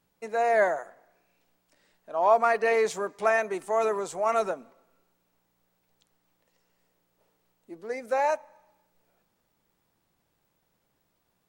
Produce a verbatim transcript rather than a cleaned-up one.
there. And all my days were planned before there was one of them. You believe that?